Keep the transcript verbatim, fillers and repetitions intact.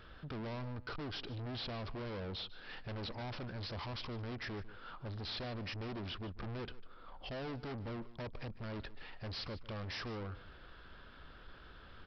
along the coast of New South Wales, and as often as the hostile nature of the savage natives would permit, hauled their boat up at night and slept on shore.